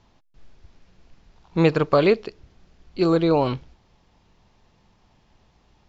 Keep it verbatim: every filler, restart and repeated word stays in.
митрополит илларион